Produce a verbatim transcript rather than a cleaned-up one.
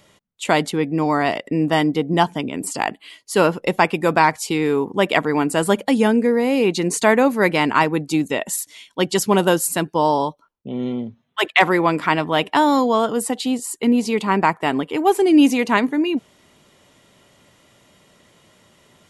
tried to ignore it and then did nothing instead. So if, if I could go back to, like everyone says, like a younger age and start over again, I would do this. Like just one of those simple, mm. like everyone kind of like, oh, well, it was such e- an easier time back then. Like it wasn't an easier time for me.